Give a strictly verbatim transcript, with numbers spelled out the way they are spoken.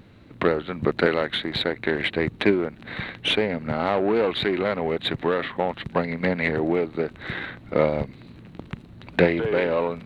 the president, but they like to see Secretary of State too and see him. Now, I will see Lenowitz if Rush wants to bring him in here with the, uh, Dave Bell and